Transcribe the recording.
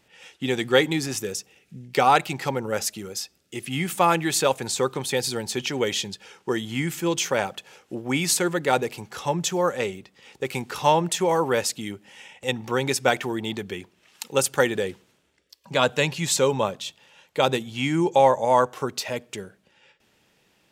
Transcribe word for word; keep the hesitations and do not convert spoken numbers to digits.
You know, the great news is this: God can come and rescue us. If you find yourself in circumstances or in situations where you feel trapped, we serve a God that can come to our aid, that can come to our rescue and bring us back to where we need to be. Let's pray today. God, thank you so much, God, that you are our protector.